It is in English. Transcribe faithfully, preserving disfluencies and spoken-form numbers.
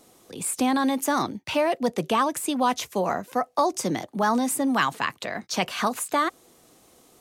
stand on its own. Pair it with the Galaxy Watch four for ultimate wellness and wow factor. Check HealthStat